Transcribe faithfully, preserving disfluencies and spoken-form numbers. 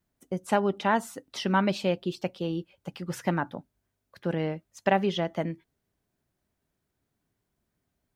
cały czas trzymamy się jakiejś takiej, takiego schematu, który sprawi, że ten